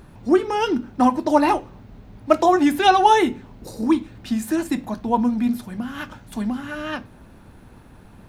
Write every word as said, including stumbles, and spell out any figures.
หุยมึงนอนกูโตแล้วมันโตเป็นผีเสื้อแล้วเว้ยหุยผีเสื้อสิบกว่าตัวมึงบินสวยมากสวยมาก